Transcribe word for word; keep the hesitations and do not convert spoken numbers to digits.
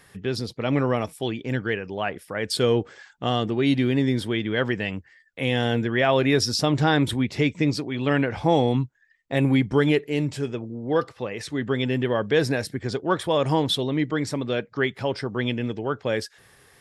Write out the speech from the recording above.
business, but I'm going to run a fully integrated life, right? So uh, the way you do anything is the way you do everything. And the reality is that sometimes we take things that we learn at home and we bring it into the workplace. We bring it into our business because it works well at home. So let me bring some of that great culture, bring it into the workplace.